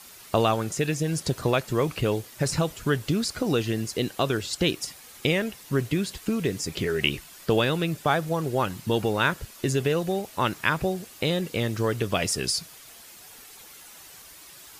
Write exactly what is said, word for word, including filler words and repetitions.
Allowing citizens to collect roadkill has helped reduce collisions in other states and reduced food insecurity. The Wyoming five one one mobile app is available on Apple and Android devices.